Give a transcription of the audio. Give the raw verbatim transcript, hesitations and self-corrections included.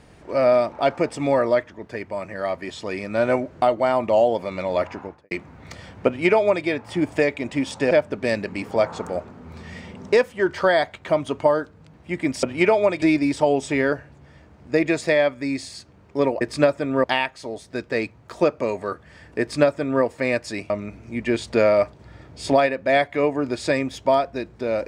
uh, I put some more electrical tape on here, obviously, and then I wound all of them in electrical tape. But you don't want to get it too thick and too stiff. You have to bend to be flexible. If your track comes apart, you can. You don't want to see these holes here. They just have these little. It's nothing real axles that they clip over. It's nothing real fancy. Um, you just uh, slide it back over the same spot that. Uh,